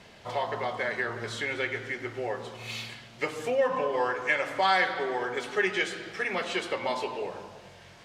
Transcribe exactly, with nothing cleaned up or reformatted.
I'll talk about that here as soon as I get through the boards. The four board and a five board is pretty just pretty much just a muscle board.